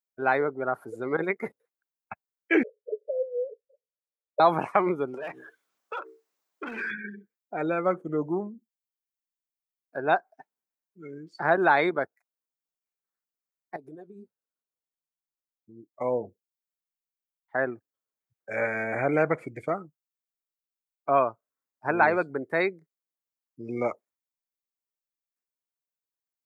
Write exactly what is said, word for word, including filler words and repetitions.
لعيبك بيلعب في الزمالك؟ طب الحمد لله. هل لعبك في الهجوم؟ لأ. ماشي. هل لعيبك أجنبي؟ إمم، آه. حلو. آآ، هل لعبك في الدفاع؟ آه. هل لعيبك ماشي. بنتايج؟ لأ.